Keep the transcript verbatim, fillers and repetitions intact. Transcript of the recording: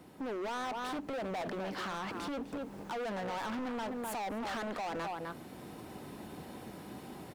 หนูว่าพี่เปลี่ยนแบบดีไหมคะที่เอาอย่างน้อยเอาให้มันมาซ้อมทันก่อนนะ